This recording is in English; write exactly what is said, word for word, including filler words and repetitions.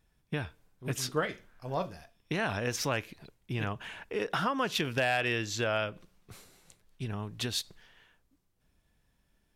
Yeah. Which it's, is great. I love that. Yeah. It's like, you know, it, how much of that is, uh, you know, just